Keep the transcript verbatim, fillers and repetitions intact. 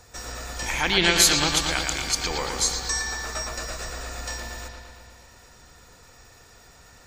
How do you know so much about these doors?